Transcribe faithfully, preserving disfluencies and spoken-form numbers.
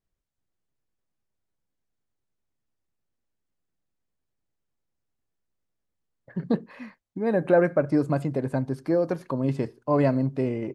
Bueno, claro, hay partidos más interesantes que otros, como dices, obviamente